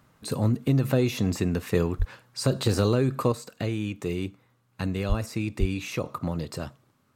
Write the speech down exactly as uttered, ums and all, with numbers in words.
on innovations in the field, such as a low-cost A E D and the I C D shock monitor.